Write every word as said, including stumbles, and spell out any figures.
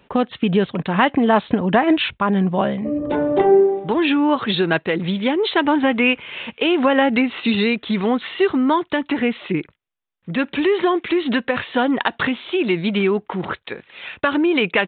Kurzvideos unterhalten lassen oder entspannen wollen. Bonjour, je m'appelle Viviane Chabanzadeh et voilà des sujets qui vont sûrement t'intéresser. De plus en plus de personnes apprécient les vidéos courtes. Parmi les